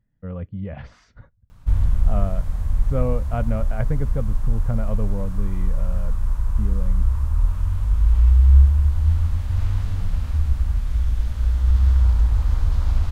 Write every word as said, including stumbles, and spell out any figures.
Or like, yes. uh, so, I don't know, I think it's got this cool kind of otherworldly uh, feeling.